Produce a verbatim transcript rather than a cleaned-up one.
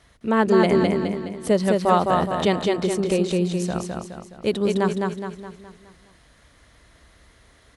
"Madeleine," said her father, gently disengaging himself. "It was nothing."